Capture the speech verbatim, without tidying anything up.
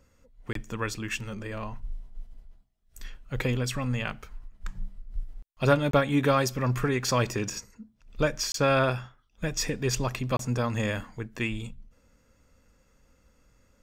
with the resolution that they are. Okay, let's run the app. I don't know about you guys, but I'm pretty excited. Let's uh, let's hit this lucky button down here with the